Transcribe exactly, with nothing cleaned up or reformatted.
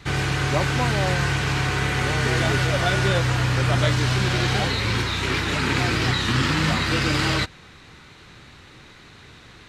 Yapma ya. Bence ben geçtim mi?